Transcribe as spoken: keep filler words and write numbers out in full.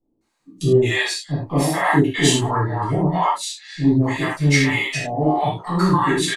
is a fact extraordinary for once. We have to change all occurrences